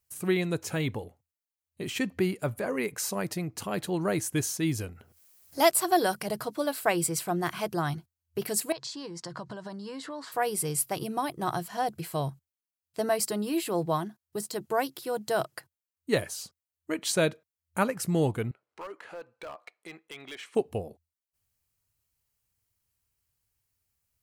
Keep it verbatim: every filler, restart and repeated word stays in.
three in the table. It should be a very exciting title race this season. Let's have a look at a couple of phrases from that headline, because Rich used a couple of unusual phrases that you might not have heard before. The most unusual one was to break your duck. Yes, Rich said Alex Morgan broke her duck in English football.